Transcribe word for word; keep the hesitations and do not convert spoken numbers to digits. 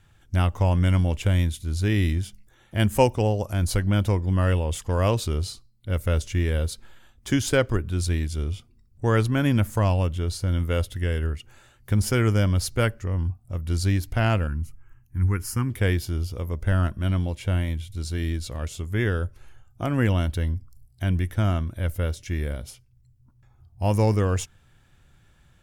now called minimal change disease, and focal and segmental glomerulosclerosis, F S G S, two separate diseases, whereas many nephrologists and investigators consider them a spectrum of disease patterns in which some cases of apparent minimal change disease are severe, unrelenting, and become F S G S. Although there are